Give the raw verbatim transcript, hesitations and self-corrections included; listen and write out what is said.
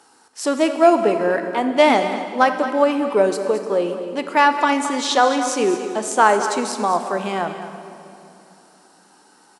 So they grow bigger, and then, like the boy who grows quickly, the crab finds his shelly suit a size too small for him.